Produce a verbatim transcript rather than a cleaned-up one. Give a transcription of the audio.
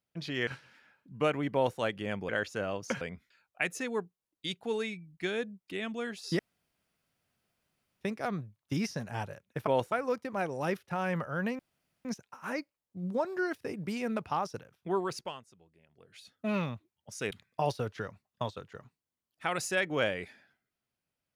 but we both like gambling ourselves. I'd say we're equally good gamblers. Yeah. I think I'm decent at it. If, both. if I looked at my lifetime earnings, I wonder if they'd be in the positive. We're responsible gamblers. Mm. I'll say it. Also true. Also true. How to segue.